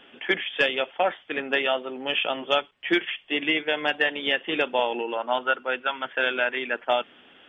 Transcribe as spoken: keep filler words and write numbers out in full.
Türkçe ya Fars dilinde yazılmış ancak Türk dili ve medeniyetiyle bağlı olan Azerbaycan meseleleriyle tarih